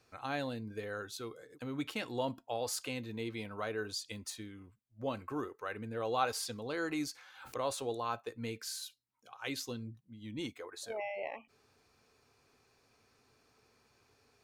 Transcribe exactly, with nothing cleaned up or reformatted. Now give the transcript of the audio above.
island there. So, I mean, we can't lump all Scandinavian writers into one group, right? I mean, there are a lot of similarities, but also a lot that makes Iceland unique, I would assume. Yeah, yeah.